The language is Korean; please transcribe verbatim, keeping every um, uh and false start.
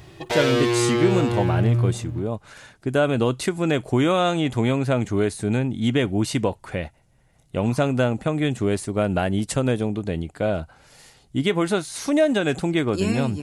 입장인데 지금은 더 많을 것이고요. 그다음에 너튜브의 고양이 동영상 조회수는 이백오십억 회, 영상당 평균 조회수가 한 만 이천 회 정도 되니까 이게 벌써 수년 전의 통계거든요. 예, 예.